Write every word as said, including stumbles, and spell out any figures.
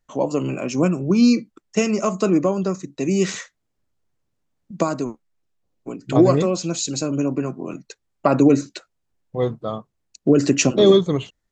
هو افضل من الاجوان، وثاني افضل ريباوندر في التاريخ بعد ويلت. هو اعتبر نفس المسافه بينه وبين ويلت بعد ويلت. ويلت اه ويلت تشامبرلين. ايه ويلت مش